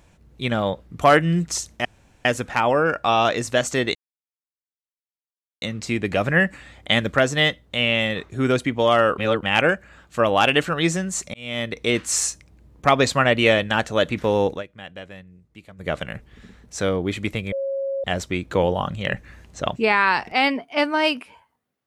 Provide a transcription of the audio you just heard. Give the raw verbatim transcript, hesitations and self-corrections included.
you know, pardons as a power uh, is vested into the governor and the president, and who those people are matter for a lot of different reasons. And it's probably a smart idea not to let people like Matt Bevin become the governor. So we should be thinking as we go along here. So yeah, and and like